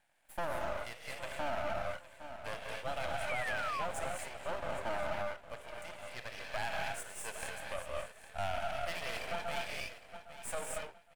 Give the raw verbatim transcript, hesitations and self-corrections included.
form, it, in the form, the, the one I was running, he also has the voter form, but he didn't give any of that specifics. But uh, anyway, point being, so, so